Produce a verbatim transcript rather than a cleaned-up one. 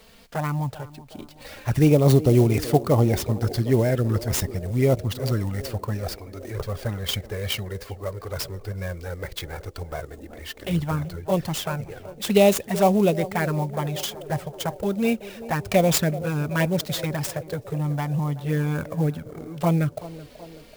Talán mondhatjuk így. Hát régen az volt a jólét foka, hogy azt mondtad, hogy jó, elromlott, veszek egy újat, most az a jólét foka, hogy azt mondod, illetve a felelősségteljes jólét foka, amikor azt mondod, hogy nem, nem, megcsináltatom bármennyiben is kerül. Így van, tehát, hogy... pontosan. És ugye ez, ez a hulladékáramokban is le fog csapódni, tehát kevesebb, már most is érezhető különben, hogy, hogy vannak